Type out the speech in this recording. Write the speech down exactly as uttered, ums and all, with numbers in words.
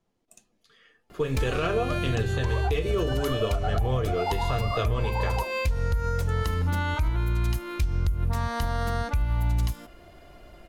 Fue enterrado en el cementerio Woodlawn Memorial de Santa Mónica.